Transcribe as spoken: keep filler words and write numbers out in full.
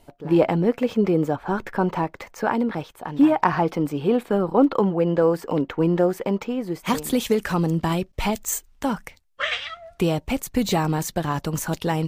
Wir ermöglichen den Sofortkontakt zu einem Rechtsanwalt. Hier erhalten Sie Hilfe rund um Windows und Windows N T-Systeme. Herzlich willkommen bei Pets Doc, der Pets Pyjamas Beratungshotline